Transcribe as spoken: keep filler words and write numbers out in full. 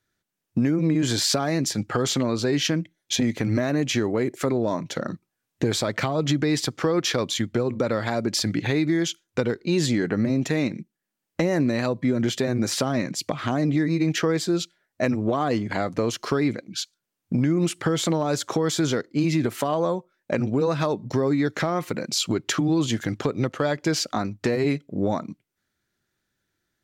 Noom uses science and personalization so you can manage your weight for the long term. Their psychology-based approach helps you build better habits and behaviors that are easier to maintain. And they help you understand the science behind your eating choices and why you have those cravings. Noom's personalized courses are easy to follow and will help grow your confidence with tools you can put into practice on day one.